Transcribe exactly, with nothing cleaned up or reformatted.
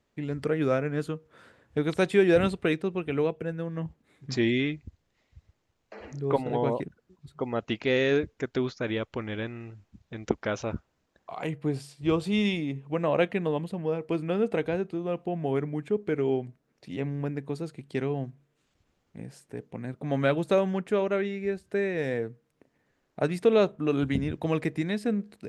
y le entro a ayudar en eso. Creo que está chido ayudar en esos proyectos porque luego aprende uno. Sí, Luego sale como, cualquier cosa. como a ti, ¿qué, qué te gustaría poner en, en tu casa? Ay, pues yo sí, bueno, ahora que nos vamos a mudar, pues no es nuestra casa, entonces no la puedo mover mucho, pero sí hay un buen de cosas que quiero, este, poner. Como me ha gustado mucho, ahora vi este, ¿has visto la- lo- el vinil, como el que tienes en,